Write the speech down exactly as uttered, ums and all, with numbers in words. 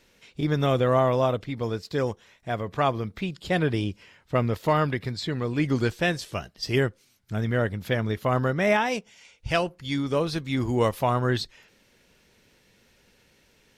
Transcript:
Even though there are a lot of people that still have a problem. Pete Kennedy from the Farm to Consumer Legal Defense Fund is here on the American Family Farmer. May I help you, those of you who are farmers?